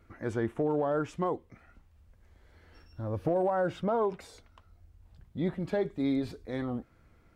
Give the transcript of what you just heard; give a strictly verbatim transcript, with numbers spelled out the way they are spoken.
is a four-wire smoke. Now the four-wire smokes, you can take these and